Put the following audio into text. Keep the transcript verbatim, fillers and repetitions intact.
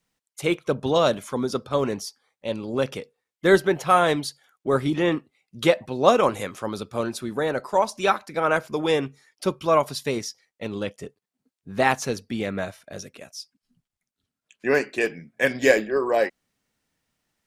take the blood from his opponents and lick it. There's been times where he didn't get blood on him from his opponent, so he ran across the octagon after the win, took blood off his face, and licked it. That's as B M F as it gets. You ain't kidding. And yeah, you're right.